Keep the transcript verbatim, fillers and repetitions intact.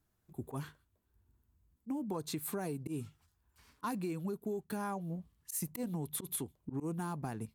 kwukwa n'ụbọchị Fraịde a ga-enwekwa oke anwụ site n'ụtụtụ ruo n'abalị.